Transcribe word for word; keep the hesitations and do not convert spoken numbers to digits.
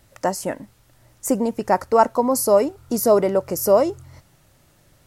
Significa actuar como soy y sobre lo que soy,